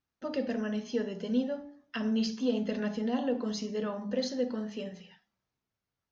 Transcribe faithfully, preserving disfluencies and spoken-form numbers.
En el tiempo que permaneció detenido, Amnistía Internacional lo consideró un preso de conciencia.